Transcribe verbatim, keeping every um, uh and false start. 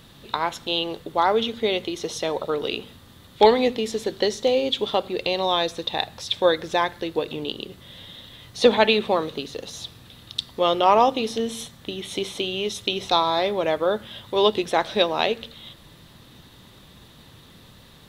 asking, why would you create a thesis so early? Forming a thesis at this stage will help you analyze the text for exactly what you need. So how do you form a thesis? Well, not all theses, theses, thesi, whatever, will look exactly alike.